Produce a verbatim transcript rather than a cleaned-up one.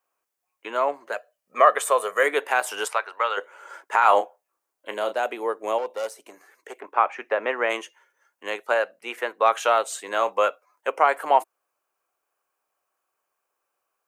You know, that Marc Gasol's a very good passer, just like his brother, Powell. You know, that'd be working well with us. He can pick and pop, shoot that mid-range. You know, he can play that defense, block shots, you know, but he'll probably come off